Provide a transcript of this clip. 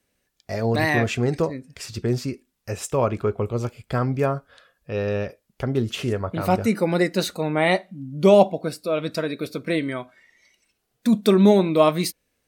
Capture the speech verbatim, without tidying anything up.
È un eh, riconoscimento sì. che, se ci pensi, è storico, è qualcosa che cambia, eh, cambia il cinema. Cambia. Infatti, come ho detto, secondo me, dopo questo, la vittoria di questo premio, tutto il mondo ha visto